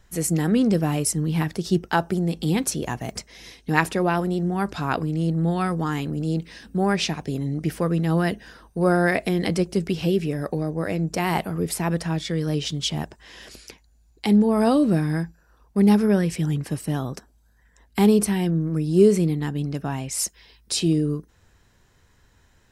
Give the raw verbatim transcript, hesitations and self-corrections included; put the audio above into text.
this numbing device, and we have to keep upping the ante of it. You know, after a while, we need more pot, we need more wine, we need more shopping, and before we know it, we're in addictive behavior, or we're in debt, or we've sabotaged a relationship. And moreover, we're never really feeling fulfilled. Anytime we're using a numbing device to